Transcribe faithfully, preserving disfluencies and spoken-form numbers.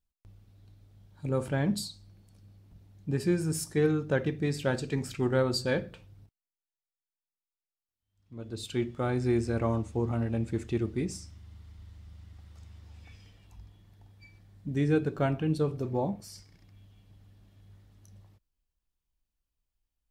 Hello friends, this is the Skil thirty piece ratcheting screwdriver set, but the street price is around four hundred fifty rupees. These are the contents of the box.